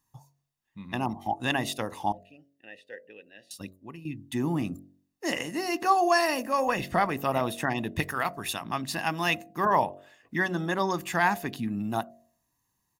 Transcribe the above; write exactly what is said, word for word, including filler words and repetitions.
Mm-hmm. And I'm then I start honking and I start doing this. Like, what are you doing? Hey, hey, go away, go away. She probably thought I was trying to pick her up or something. I'm I'm like, girl, you're in the middle of traffic, you nut.